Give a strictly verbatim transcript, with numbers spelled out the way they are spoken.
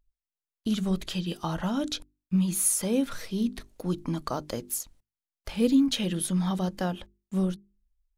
Իր ոտքերի առաջ մի սև խիտ կույտ նկատեց։ Թերին չէր ուզում հավատալ, որ